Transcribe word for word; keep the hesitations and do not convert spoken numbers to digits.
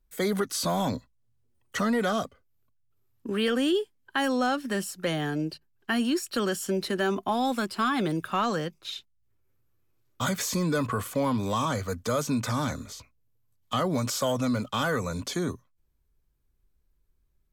Favorite song? Turn it up. Really? I love this band. I used to listen to them all the time in college. I've seen them perform live a dozen times. I once saw them in Ireland, too.